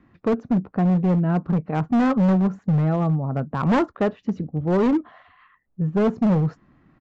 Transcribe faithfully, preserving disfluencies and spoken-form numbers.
път сме поканили една прекрасна, много смела млада дама, с която ще си говорим за смелост.